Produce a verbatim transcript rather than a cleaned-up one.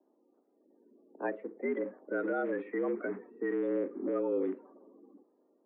А четыре. Продажа, съемка, сиреноголовый.